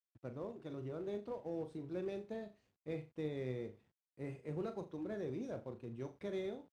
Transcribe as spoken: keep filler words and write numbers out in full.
perdón, que los llevan dentro, o simplemente este, es, es una costumbre de vida, porque yo creo